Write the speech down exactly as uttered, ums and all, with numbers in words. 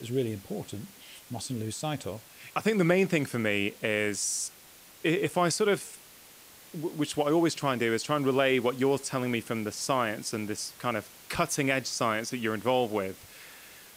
is really important, mustn't lose sight of. I think the main thing for me is if I sort of, which what I always try and do is try and relay what you're telling me from the science and this kind of cutting edge science that you're involved with.